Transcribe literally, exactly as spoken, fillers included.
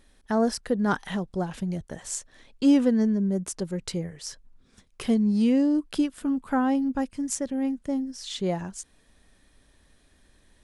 Alice could not help laughing at this, even in the midst of her tears. "Can you keep from crying by considering things?" she asked.